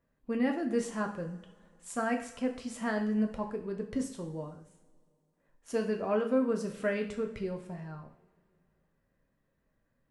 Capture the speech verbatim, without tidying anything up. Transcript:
Whenever this happened, Sikes kept his hand in the pocket where the pistol was, so that Oliver was afraid to appeal for help.